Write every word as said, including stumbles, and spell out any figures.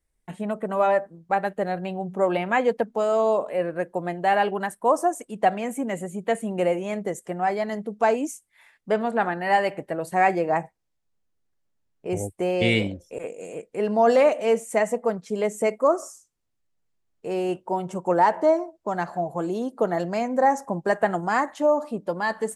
Imagino que no va- van a tener ningún problema. Yo te puedo eh, recomendar algunas cosas y también si necesitas ingredientes que no hayan en tu país, vemos la manera de que te los haga llegar. Ok. Este, eh, el mole es, se hace con chiles secos, eh, con chocolate, con ajonjolí, con almendras, con plátano macho, jitomates,